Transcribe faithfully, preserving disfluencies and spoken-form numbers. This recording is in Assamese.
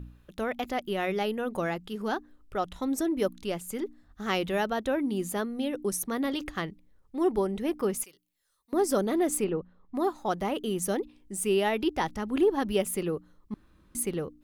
ভাৰতৰ এটা এয়াৰলাইনৰ গৰাকী হোৱা প্ৰথমজন ব্যক্তি আছিল হায়দৰাবাদৰ নিজাম মিৰ ওছমান আলী খান, মোৰ বন্ধুৱে কৈছিল। মই জনা নাছিলো। মই সদায় এইজন জে আৰ ডি টাটা বুলিয়েই ভাবি আছিলো।